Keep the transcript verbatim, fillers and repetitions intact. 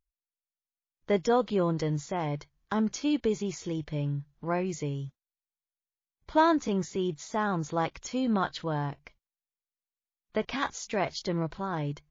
The dog yawned and said, "I'm too busy sleeping, Rosie. Planting seeds sounds like too much work." The cat stretched and replied,